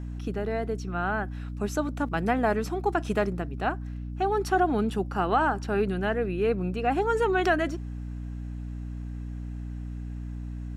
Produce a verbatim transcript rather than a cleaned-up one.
기다려야 되지만 벌써부터 만날 날을 손꼽아 기다린답니다. 행운처럼 온 조카와 저희 누나를 위해 뭉디가 행운 선물 전해주...